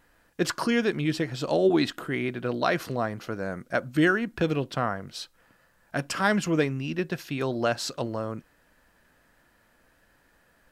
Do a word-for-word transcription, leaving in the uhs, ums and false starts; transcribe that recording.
It's clear that music has always created a lifeline for them at very pivotal times, at times where they needed to feel less alone.